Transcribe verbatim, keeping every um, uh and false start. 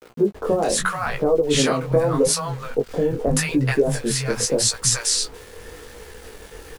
This cry, this cry shouted with an ensemble, obtained enthusiastic success. success.